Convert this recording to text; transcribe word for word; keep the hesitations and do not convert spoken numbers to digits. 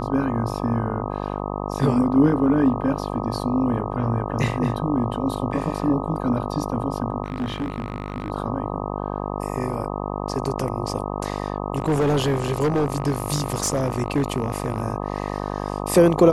Schwarzenberg, c'est euh, c'est en Ouais. mode ouais voilà il perce, il fait des sons, il y a plein, il y a plein de sons et tout, et tu, on se rend pas forcément compte qu'un artiste avant c'est beaucoup d'échecs et beaucoup de travail quoi. Et ouais, c'est totalement ça. Du coup, voilà, j'ai j'ai vraiment envie de vivre ça avec eux, tu vois, faire, euh, faire une collaboration.